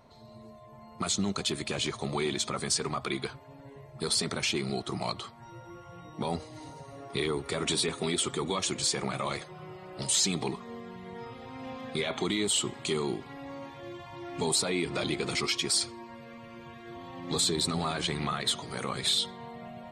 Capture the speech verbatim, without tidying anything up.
Mas nunca tive que agir como eles para vencer uma briga. Eu sempre achei um outro modo. Bom, eu quero dizer com isso que eu gosto de ser um herói. Um símbolo. E é por isso que eu vou sair da Liga da Justiça. Vocês não agem mais como heróis.